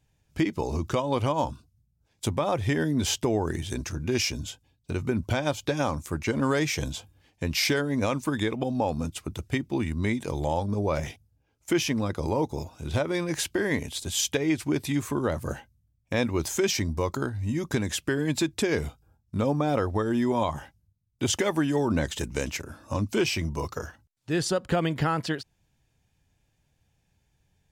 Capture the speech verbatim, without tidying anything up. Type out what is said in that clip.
people who call it home. It's about hearing the stories and traditions that have been passed down for generations and sharing unforgettable moments with the people you meet along the way. Fishing like a local is having an experience that stays with you forever. And with Fishing Booker, you can experience it too, no matter where you are. Discover your next adventure on Fishing Booker. This upcoming concert